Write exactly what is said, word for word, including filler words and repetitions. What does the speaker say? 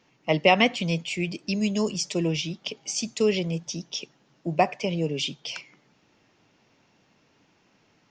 Elles permettent une étude immunohistologique, cytogénétique ou bactériologique.